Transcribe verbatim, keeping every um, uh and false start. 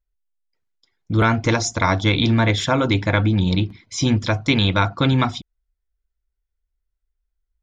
Durante la strage il maresciallo dei carabinieri si intratteneva con i mafiosi.